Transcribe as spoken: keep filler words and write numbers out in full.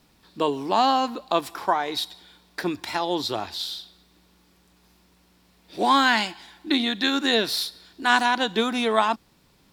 The love of Christ compels us. Why do you do this? Not out of duty or obligation.